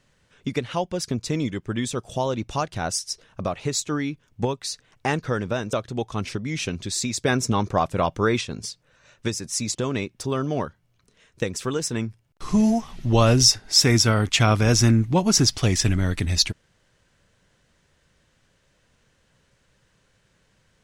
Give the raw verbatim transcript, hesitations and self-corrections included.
You can help us continue to produce our quality podcasts about history, books, and current events. Deductible contribution to C-SPAN's nonprofit operations. Visit Cease Donate to learn more. Thanks for listening. Who was Cesar Chavez, and what was his place in American history?